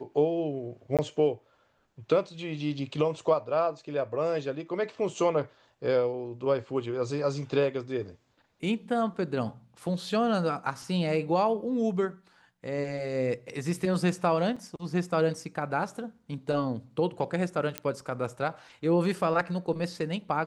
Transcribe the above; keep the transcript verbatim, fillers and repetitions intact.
ou, vamos supor, o tanto de, de, de quilômetros quadrados que ele abrange ali? Como é que funciona é, o do iFood, as, as entregas dele? Então, Pedrão, funciona assim, é igual um Uber. É, existem os restaurantes, os restaurantes se cadastram, então todo, qualquer restaurante pode se cadastrar. Eu ouvi falar que no começo você nem paga